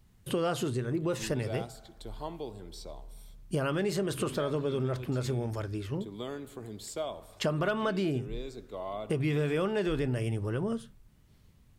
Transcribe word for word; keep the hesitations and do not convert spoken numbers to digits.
Στο δάσος δηλαδή που φαίνεται, για να μένεις μες στο στρατόπεδο να έρθουν να σε βομβαρδίσουν, και αν πράγματι επιβεβαιώνεται ότι να γίνει πόλεμος,